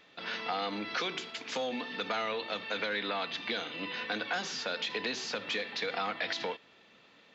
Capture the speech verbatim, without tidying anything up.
Um, could form the barrel of a very large gun, and as such, it is subject to our export.